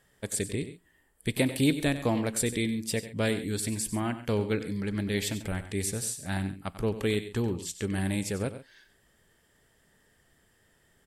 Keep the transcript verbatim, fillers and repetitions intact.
complexity. We can keep that complexity in check by using smart toggle implementation practices and appropriate tools to manage our